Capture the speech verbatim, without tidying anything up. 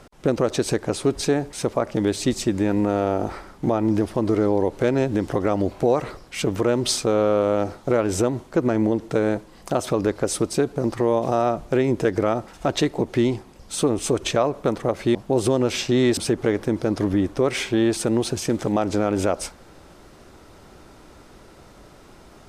Pentru aceste căsuțe se fac investiții din bani din fonduri europene, din programul P O R și vrem să realizăm cât mai multe astfel de căsuțe pentru a reintegra acei copii social, pentru a fi o zonă și să-i pregătim pentru viitor și să nu se simtă marginalizați.